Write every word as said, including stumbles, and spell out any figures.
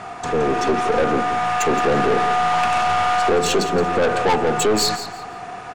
It would take forever to render it. So let's just make that twelve inches.